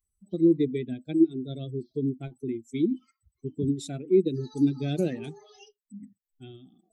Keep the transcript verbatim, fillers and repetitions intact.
perlu dibedakan antara hukum taklifi, hukum syar'i dan hukum negara ya. Uh,